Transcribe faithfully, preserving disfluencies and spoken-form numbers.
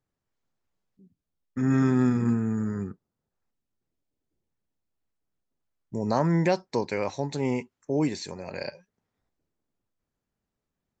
うーん。もう何百頭というか、本当に多いですよね、あれ。